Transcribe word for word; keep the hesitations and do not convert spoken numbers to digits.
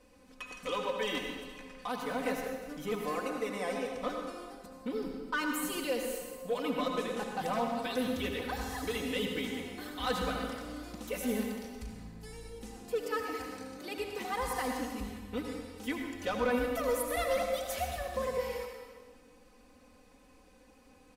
Hello puppy, आज यहाँ कैसे? ये वार्निंग देने आई है। I'm serious. वार्निंग बाद में देना। यहाँ पहले ये देख, मेरी नई पेंटिंग आज बनाई। कैसी है? ठीक ठाक है, लेकिन तुम्हारा स्टाइल ठीक नहीं। हम्म? क्यों? क्या बुराई है? तुम इस तरह मेरे पीछे क्यों पड़ गए?